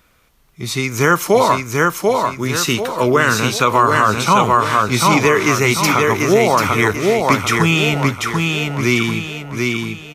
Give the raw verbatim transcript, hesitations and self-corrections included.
You see, therefore, you see, therefore, we seek awareness seek of our heart's home. Our heart's you see, there is a tug of war here between between the the